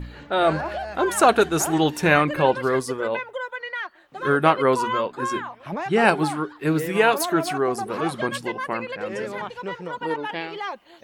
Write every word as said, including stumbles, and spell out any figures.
Um, I'm stopped at this little town called Roosevelt. Or not Roosevelt, is it? Yeah, it was it was the outskirts of Roosevelt. There's a bunch of little farm towns in there. Little town.